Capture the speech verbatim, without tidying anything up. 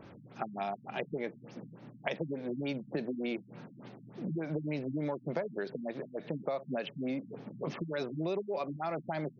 Uh, I think it's, I think it needs to be, there needs to be more competitors. And I, I think often that we, for as little amount of time as